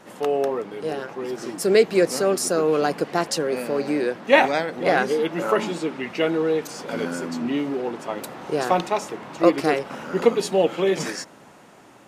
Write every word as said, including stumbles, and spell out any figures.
before and they're yeah. crazy. So maybe it's also like a battery yeah. for you. Yeah, well, yeah. It, it refreshes, it regenerates, and um, it's it's new all the time. Yeah. It's fantastic. It's really okay. good. We come to small places.